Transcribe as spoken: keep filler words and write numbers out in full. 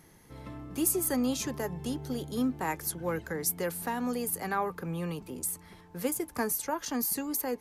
This is an issue that deeply impacts workers, their families, and our communities. Visit construction suicide